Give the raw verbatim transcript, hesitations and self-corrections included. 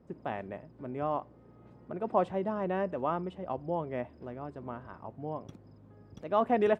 สิบแปดเนี่ยมันก็มันก็พอใช้ได้นะแต่ว่าไม่ใช่ออฟม่วงไงแล้วก็จะมาหาออฟม่วงแต่ก็แค่นี้แหละ